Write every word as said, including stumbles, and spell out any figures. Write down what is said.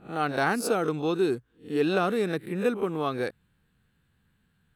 நான் டான்ஸ் ஆடும்போது எல்லாரும் என்ன கிண்டல் பண்ணுவாங்க.